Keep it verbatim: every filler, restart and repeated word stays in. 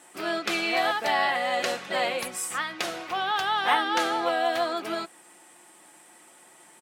will be a better place, and the world, and the world will